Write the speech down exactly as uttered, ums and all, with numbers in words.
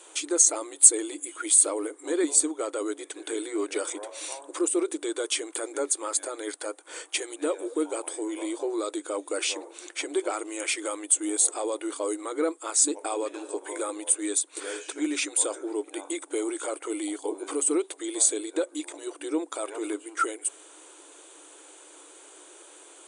და სამი წელი იქ ვისწავლე. მე ისევ გადავედით მთელი ოჯახით. უпростоრეთ დედაჩემთან და ძმასთან ერთად. ჩემი და უკვე გათხოვილი იყო ვლადიკავკაზში. შემდეგ არმიაში გამიწვიეს. ავად ვიყავი, მაგრამ ასე ავადმყოფი გამიწვიეს. თბილისში მსახურობდი. იქ ბევრი ქართველი იყო. უпростоრეთ თბილისელი და იქ მივხვდი რომ ქართველები ჩვენ